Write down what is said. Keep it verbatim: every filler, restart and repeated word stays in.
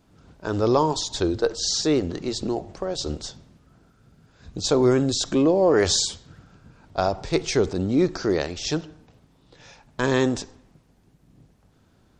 And the last two, that sin is not present. And so we're in this glorious uh, picture of the new creation. And